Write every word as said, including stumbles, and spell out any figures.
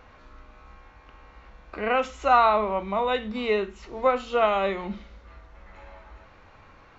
красава молодец уважаю